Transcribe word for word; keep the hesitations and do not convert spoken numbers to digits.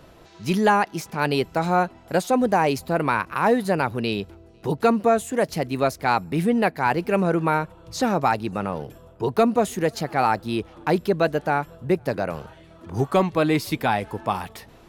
जिल्ला, स्थानीय तह र समुदाय स्तरमा आयोजना हुने भूकम्प सुरक्षा दिवसका विभिन्न कार्यक्रमहरूमा सहभागी बनौँ। भूकम्प सुरक्षाका लागि ऐक्यबद्धता व्यक्त गरौँ। भूकम्पले सिकाएको पाठ